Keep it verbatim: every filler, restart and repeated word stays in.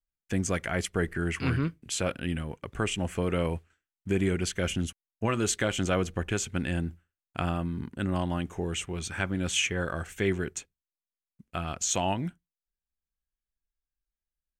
things like icebreakers, where mm-hmm. you know, a personal photo, video discussions. One of the discussions I was a participant in um, in an online course was having us share our favorite uh, song.